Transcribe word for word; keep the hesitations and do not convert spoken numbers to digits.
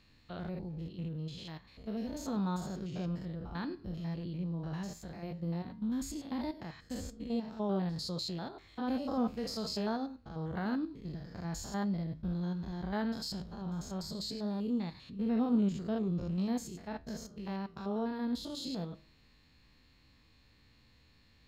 Republik Indonesia. Kira-kira selama satu jam ke depan bagi hari ini membahas terkait dengan masih adakah ketidakkawanan sosial, apalagi konflik sosial, tawuran, kekerasan dan penelantaran serta masalah sosial lainnya. Ini memang menunjukkan lunturnya sikap ketidakkawanan sosial.